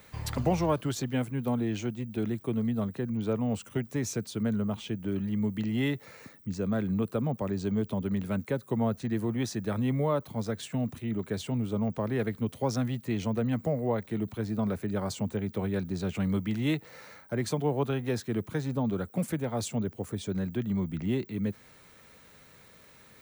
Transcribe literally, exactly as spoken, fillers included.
Bonjour à tous et bienvenue dans les jeudis de l'économie dans lequel nous allons scruter cette semaine le marché de l'immobilier, mis à mal notamment par les émeutes en deux mille vingt-quatre. Comment a-t-il évolué ces derniers mois? Transactions, prix, location, nous allons parler avec nos trois invités. Jean-Damien Ponroy, qui est le président de la Fédération territoriale des agents immobiliers, Alexandre Rodriguez, qui est le président de la Confédération des professionnels de l'immobilier, et Maître